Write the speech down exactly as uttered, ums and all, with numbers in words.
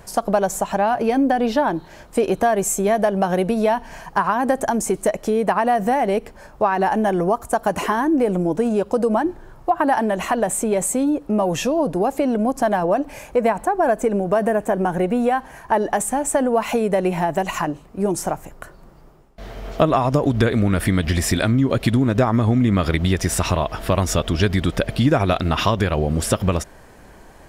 مستقبل الصحراء يندرجان في إطار السيادة المغربية أعادت أمس التأكيد على ذلك، وعلى أن الوقت قد حان للمضي قدما، وعلى أن الحل السياسي موجود وفي المتناول، إذ اعتبرت المبادرة المغربية الأساس الوحيد لهذا الحل. يونس رفيق. الأعضاء الدائمون في مجلس الأمن يؤكدون دعمهم لمغربية الصحراء. فرنسا تجدد التأكيد على أن حاضر ومستقبل